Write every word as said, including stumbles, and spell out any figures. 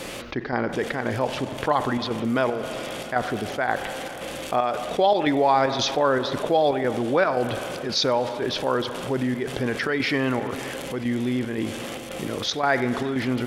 to kind of, that kind of helps with the properties of the metal after the fact. Uh, quality-wise, as far as the quality of the weld itself, as far as whether you get penetration or whether you leave any, you know, slag inclusions or